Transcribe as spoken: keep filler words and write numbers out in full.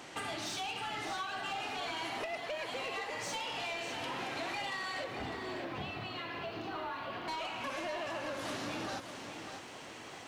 Shake when it's long and get it in. And if you guys shake it, you're gonna name me on K P Hawaii. Okay?